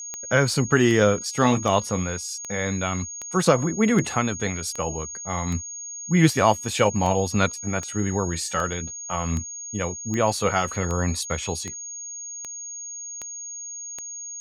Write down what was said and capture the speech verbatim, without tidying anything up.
I have some pretty uh, strong thoughts on this. And um, first off, we, we do a ton of things at Spellbook. Um, we use the off-the-shelf models, and that's and that's really where we started. Um, you know, we also have kind of our own specialty